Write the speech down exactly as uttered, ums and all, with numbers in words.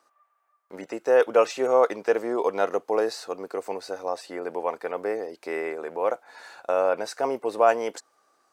Vítejte u dalšího interview od Nerdopolis. Od mikrofonu se hlásí Libovan Kenobi, a ká a. Libor. Dneska mý pozvání